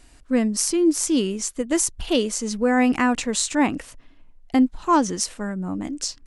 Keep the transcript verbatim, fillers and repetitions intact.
Rim soon sees that this pace is wearing out her strength, and pauses for a moment.